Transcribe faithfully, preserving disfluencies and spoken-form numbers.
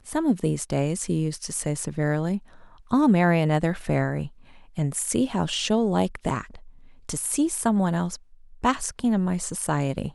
Some of these days, he used to say severely, I'll marry another fairy, and see how she'll like that, to see someone else basking in my society.